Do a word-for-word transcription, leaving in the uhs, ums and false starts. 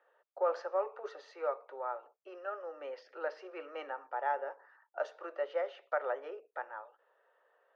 Qualsevol possessió actual, i no només la civilment emparada, es protegeix per la llei penal.